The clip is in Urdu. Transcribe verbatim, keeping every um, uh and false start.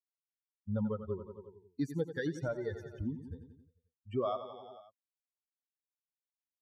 نمبر دو، اس میں کئی سارے ایسے ٹولز ہیں جو آپ